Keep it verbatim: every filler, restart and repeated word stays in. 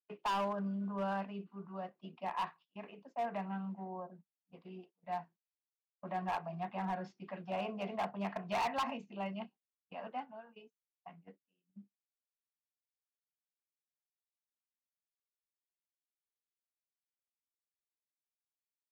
Tahun dua ribu dua tiga akhir itu saya udah nganggur. Jadi udah udah nggak banyak yang harus dikerjain, jadi nggak punya kerjaan lah istilahnya. Ya udah nulis, lanjutin.